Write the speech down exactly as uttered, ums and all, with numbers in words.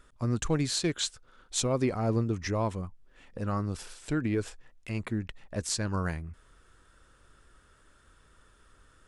On the twenty-sixth, saw the island of Java, and on the thirtieth, anchored at Samarang.